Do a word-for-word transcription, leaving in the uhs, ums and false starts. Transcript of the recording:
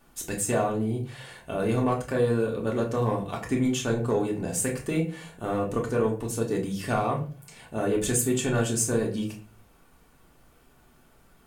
speciální. Jeho matka je vedle toho aktivní členkou jedné sekty, pro kterou v podstatě dýchá. Je přesvědčena, že se díky